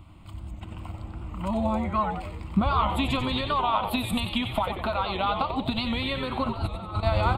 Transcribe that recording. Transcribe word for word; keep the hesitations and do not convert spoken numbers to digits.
Oh my God. मैं RC चमेलियन और RC snake की फाइट करा ही रहा था, उतने में ये मेरे को यार